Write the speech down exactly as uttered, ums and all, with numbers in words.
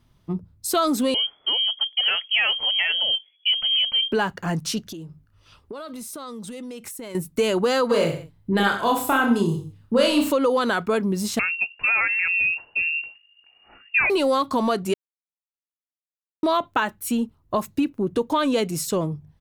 songs wey Black and Chike. One of the songs wey make sense there well well na Offer Me, wey him follow one abroad musician. When he wan comot the small party of people to come hear the song.